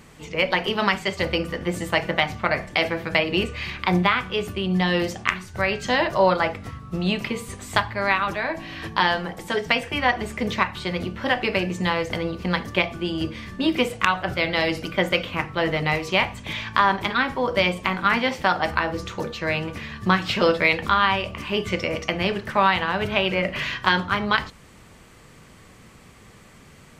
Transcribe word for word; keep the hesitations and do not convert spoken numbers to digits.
it. Like even my sister thinks that this is like the best product ever for babies, and that is the nose aspirator or like mucus sucker outer. Um, so it's basically that this contraption that you put up your baby's nose and then you can like get the mucus out of their nose because they can't blow their nose yet. Um, and I bought this and I just felt like I was torturing my children. I hated it and they would cry and I would hate it. Um, I much